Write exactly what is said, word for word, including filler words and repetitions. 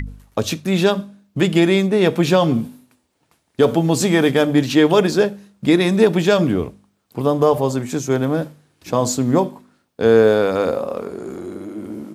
açıklayacağım ve gereğinde yapacağım. Yapılması gereken bir şey var ise gereğinde yapacağım diyorum. Buradan daha fazla bir şey söyleme şansım yok. Ee,